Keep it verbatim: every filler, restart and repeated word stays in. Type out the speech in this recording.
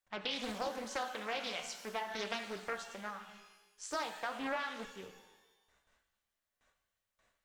I bade him hold himself in readiness, for that the event would burst anon. Slife, I'll be round with you.